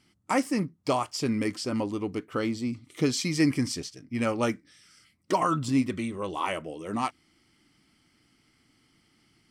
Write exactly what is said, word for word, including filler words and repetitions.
I think Dotson makes them a little bit crazy because she's inconsistent. You know, like guards need to be reliable. They're not